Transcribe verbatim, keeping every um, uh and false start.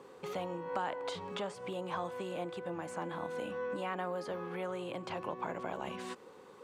thing but just being healthy and keeping my son healthy. Yana was a really integral part of our life.